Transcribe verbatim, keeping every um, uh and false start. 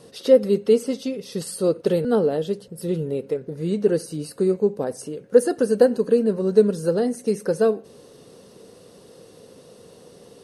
Ще дві тисячі шістсот три належить звільнити від російської окупації. Про це президент України Володимир Зеленський сказав